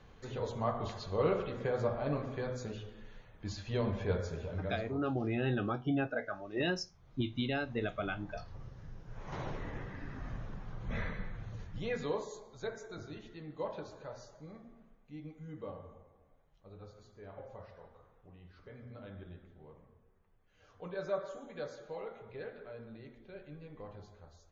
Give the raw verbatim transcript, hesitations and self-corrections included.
Aus Markus zwölf, die Verse einundvierzig bis vierundvierzig. A caer una moneda en la máquina tracamonedas y tira de la palanca. Jesus setzte sich dem Gotteskasten gegenüber. Also das ist der Opferstock, wo die Spenden eingelegt wurden. Und er sah zu, wie das Volk Geld einlegte in den Gotteskasten.